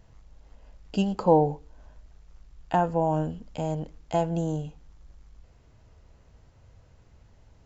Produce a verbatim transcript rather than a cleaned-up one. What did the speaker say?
Gingko, Enervon and Avene